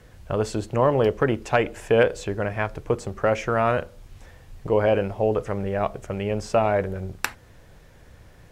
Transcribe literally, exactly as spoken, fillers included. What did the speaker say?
Now this is normally a pretty tight fit, so you're going to have to put some pressure on it. Go ahead and hold it from the out, from the inside, and then